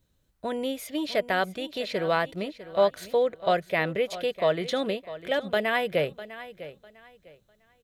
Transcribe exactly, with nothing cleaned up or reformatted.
उन्नीसवीं शताब्दी की शुरुआत में ऑक्सफोर्ड और कैम्ब्रिज के कॉलेजों में क्लब बनाए गए।